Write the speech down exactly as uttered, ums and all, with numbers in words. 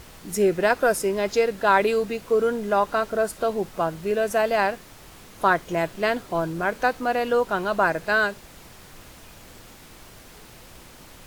Zebra क्रॉसिंगाचेर गाडी उबी करून लोकांक रस्तो हुंपपाक दिलो जाल्यार फाटल्यांतल्यान हॉर्न मारतात मरे लोक हांगां भारतांत.